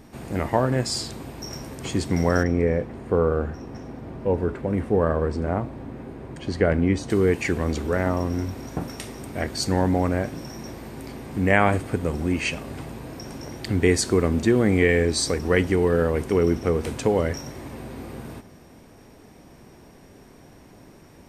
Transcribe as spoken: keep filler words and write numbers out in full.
and a harness. She's been wearing it for over twenty-four hours now. She's gotten used to it. She runs around, acts normal in it. Now I've put the leash on. And basically what I'm doing is like regular, like the way we play with a toy.